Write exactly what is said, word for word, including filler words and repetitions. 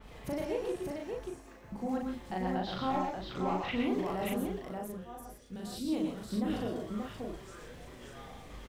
فلهيك يكون أشخاص واضحين، لازم لازم ماشيين نحو نحو